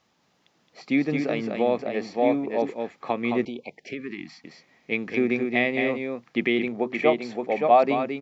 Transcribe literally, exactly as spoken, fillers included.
Students are involved in a slew of, of community activities, including annual debating workshops for budding